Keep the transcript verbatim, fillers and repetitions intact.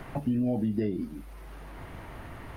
i nuovi dei.